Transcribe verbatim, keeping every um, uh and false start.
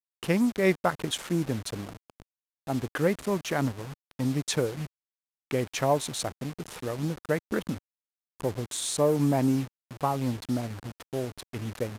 king gave back his freedom to them, and the grateful general, in return, gave Charles the Second the throne of Great Britain, for which so many valiant men had fought in vain.